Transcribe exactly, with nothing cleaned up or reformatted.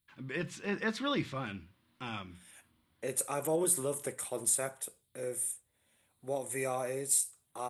It's it, it's really fun. Um, It's I've always loved the concept of what V R is.